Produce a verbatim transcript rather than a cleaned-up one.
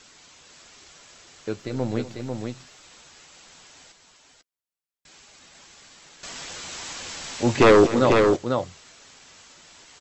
Eu temo muito, eu temo muito. O que é o... Não, o não.